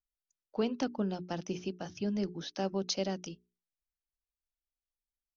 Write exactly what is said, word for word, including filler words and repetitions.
Cuenta con la participación de Gustavo Cerati.